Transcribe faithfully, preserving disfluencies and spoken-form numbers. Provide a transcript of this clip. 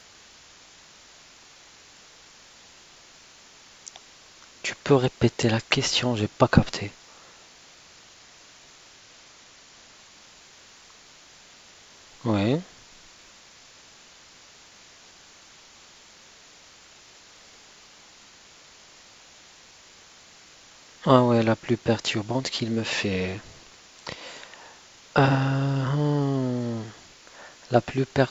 Tu peux répéter la question, j'ai pas capté. Oui. Ah ouais, la plus perturbante qu'il me fait. Euh, hmm. La plus perturbante.